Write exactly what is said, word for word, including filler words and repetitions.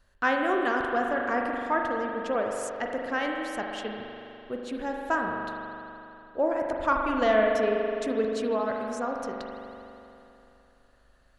I know not whether I can heartily rejoice at the kind reception which you have found, or at the popularity to which you are exalted.